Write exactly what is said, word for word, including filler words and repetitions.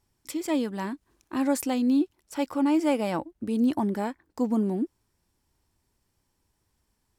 थि जायोब्ला, आर'जलाइनि सायख'नाय जायगायाव बेनि अनगा गुबुन मुं